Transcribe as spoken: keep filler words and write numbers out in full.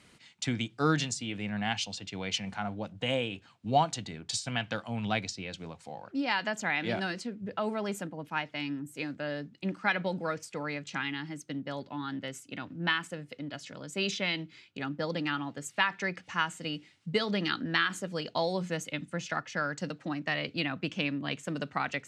to the urgency of the international situation and kind of what they want to do to cement their own legacy as we look forward. Yeah, that's right. I mean, yeah. no, to overly simplify things, you know, the incredible growth story of China has been built on this, you know, massive industrialization, you know, building out all this factory capacity, building out massively all of this infrastructure to the point that it, you know, became like some of the projects